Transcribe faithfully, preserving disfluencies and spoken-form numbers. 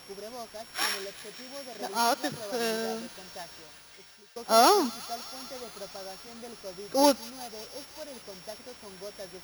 cubrebocas con el objetivo de reducir la probabilidad de contagio. Explicó que la principal fuente de propagación del COVID diecinueve es por el contacto con gotas de